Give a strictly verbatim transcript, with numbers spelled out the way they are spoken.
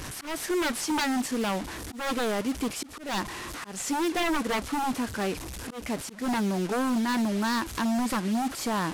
सा सोनाब सिमा ओनसोलाव जायगायारि टेक्सिफोरा हारसिङै दावबायग्राफोरनि थाखाय रैखाथि गोनां नंगौ ना नङा आं मोजाङै मिथिया।